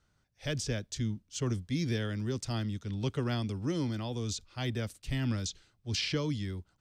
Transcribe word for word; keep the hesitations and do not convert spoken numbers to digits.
headset to sort of be there in real time. You can look around the room and all those high-def cameras will show you